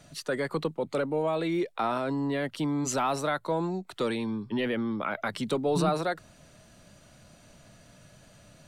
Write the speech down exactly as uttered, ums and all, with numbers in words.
tak ako to potrebovali a nejakým zázrakom, ktorým neviem, aký to bol zázrak.